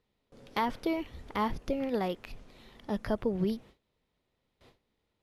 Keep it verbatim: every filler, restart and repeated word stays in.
After after like a couple weeks